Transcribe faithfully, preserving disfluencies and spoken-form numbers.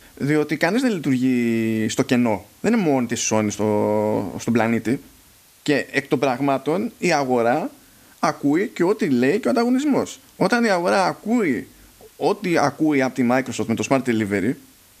Διότι κανείς δεν λειτουργεί στο κενό. Δεν είναι μόνο της Sony στο, στον πλανήτη. Και εκ των πραγμάτων η αγορά ακούει και ό,τι λέει και ο ανταγωνισμός. Όταν η αγορά ακούει ό,τι ακούει από τη Microsoft με το Smart Delivery,